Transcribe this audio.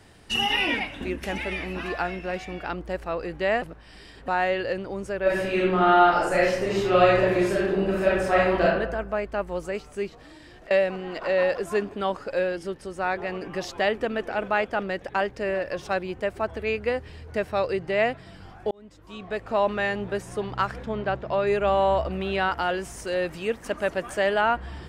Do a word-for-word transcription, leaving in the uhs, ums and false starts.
Wir kämpfen um die Angleichung am T V Ö D, weil in unserer Firma sechzig Leute, wir sind ungefähr zweihundert Mitarbeiter, wo sechzig ähm, äh, sind noch äh, sozusagen gestellte Mitarbeiter mit alten Charité-Verträgen, T V Ö D. Und die bekommen bis zum achthundert Euro mehr als äh, wir, C P P-Zeller.